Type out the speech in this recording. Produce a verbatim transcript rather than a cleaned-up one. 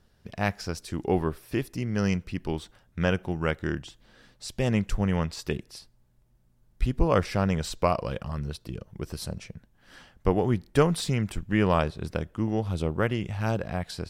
access to over fifty million people's medical records spanning twenty-one states. People are shining a spotlight on this deal with Ascension. But what we don't seem to realize is that Google has already had access